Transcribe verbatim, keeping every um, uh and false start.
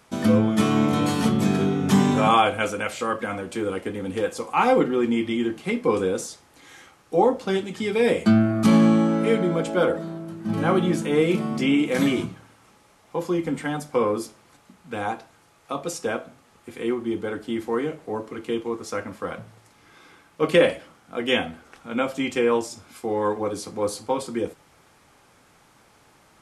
Ah, it has an F sharp down there too that I couldn't even hit. So I would really need to either capo this or play it in the key of A. A would be much better. And I would use A, D, and E. Hopefully you can transpose that up a step if A would be a better key for you, or put a capo at the second fret. Okay, again, enough details for what is was supposed to be a